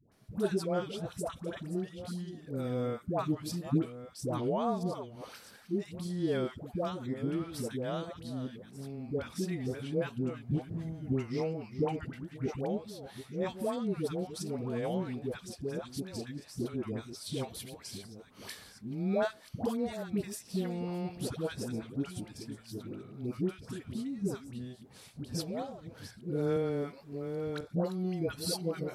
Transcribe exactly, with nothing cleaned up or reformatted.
très hommage à Star Trek, mais qui euh, parle aussi de Star Wars, et qui euh, parle de sagas qui ont bercé l'imaginaire de beaucoup de gens dans le public, je pense. Et enfin, nous avons Simon Léon, universitaire spécialiste de la science-fiction. Ma première question s'adresse à nos deux spécialistes, nos deux trépides qui, qui sont là. Euh, euh, en mille neuf cent